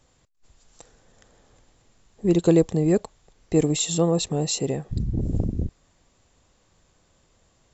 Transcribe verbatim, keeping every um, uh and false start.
великолепный век первый сезон восьмая серия